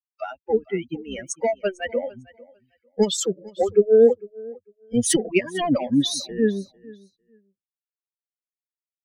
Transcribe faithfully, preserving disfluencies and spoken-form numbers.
både gemenskapen med dem och så. Och då såg jag en annons